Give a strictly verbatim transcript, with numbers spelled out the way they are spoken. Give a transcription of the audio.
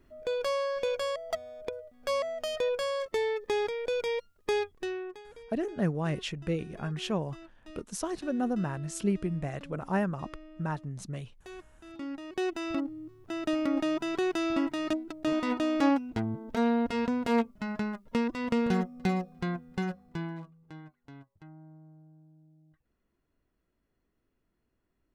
I don't know why it should be, I'm sure, but the sight of another man asleep in bed when I am up maddens me.